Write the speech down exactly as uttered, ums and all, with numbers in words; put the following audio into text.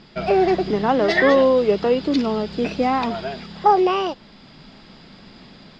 Để nó lỡ tu, giờ tôi tu nó chia chia. Bố mẹ.